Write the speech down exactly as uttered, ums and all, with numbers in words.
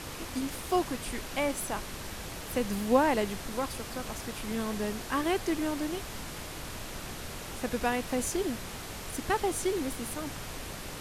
Il faut que tu aies ça. Cette voix, elle a du pouvoir sur toi parce que tu lui en donnes. Arrête de lui en donner. Ça peut paraître facile. C'est pas facile, mais c'est simple.